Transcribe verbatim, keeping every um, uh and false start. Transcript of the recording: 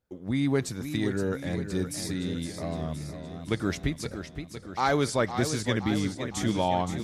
We went to the we theater to the and did see um, Licorice Pizza. Licorice Pizza. I was like, this is going to be too long.